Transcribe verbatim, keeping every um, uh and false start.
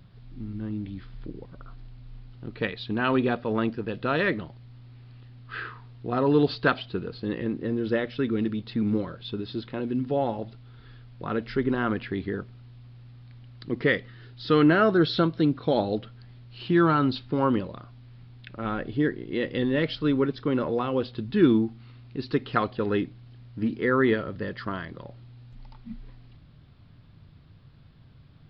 ninety-four. Okay, so now we got the length of that diagonal. Whew, a lot of little steps to this, and, and, and there's actually going to be two more. So this is kind of involved. A lot of trigonometry here. Okay, so now there's something called Heron's formula. Uh, here, and actually what it's going to allow us to do is to calculate the area of that triangle.